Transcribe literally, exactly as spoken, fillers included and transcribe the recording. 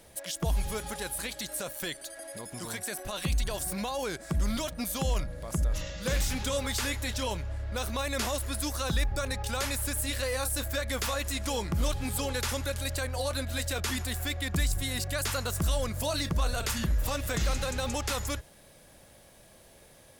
gesprochen wird, wird jetzt richtig zerfickt. Du kriegst jetzt paar richtig aufs Maul, du Nuttensohn. Bastard. Legendum, ich leg dich um. Nach meinem Hausbesuch erlebt eine kleine Sis ihre erste Vergewaltigung. Nuttensohn, jetzt kommt endlich ein ordentlicher Beat. Ich ficke dich wie ich gestern das Frauen-Volleyballer-Team. Funfact, an deiner Mutter wird